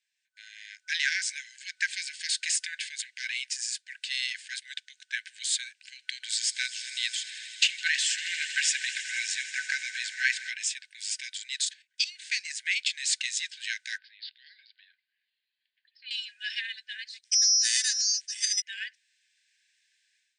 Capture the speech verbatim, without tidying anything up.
Ah, aliás, eu vou até fazer, faço questão de fazer um parênteses, porque faz muito pouco tempo você voltou dos Estados Unidos. Te impressiona perceber que o Brasil está cada vez mais parecido com os Estados Unidos, infelizmente, nesse quesito de ataques em escolas, Bia. Sim, na realidade, na realidade.